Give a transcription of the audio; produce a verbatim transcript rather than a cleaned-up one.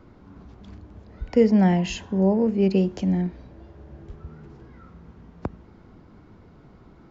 ты знаешь вову верейкина